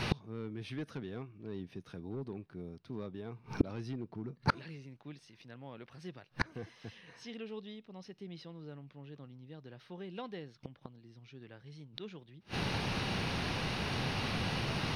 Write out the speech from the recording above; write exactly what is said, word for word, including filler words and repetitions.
euh, Mais je vais très bien, il fait très beau, donc euh, tout va bien. La résine coule. La résine coule, c'est finalement euh, le principal. Cyril, aujourd'hui, pendant cette émission, nous allons plonger dans l'univers de la forêt landaise, comprendre les enjeux de la résine d'aujourd'hui.